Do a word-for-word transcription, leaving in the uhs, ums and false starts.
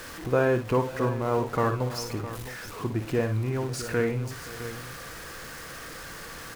played Doctor Mel Karnofsky, who became Neil Screen.